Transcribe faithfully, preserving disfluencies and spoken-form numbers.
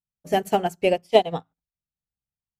senza una spiegazione, ma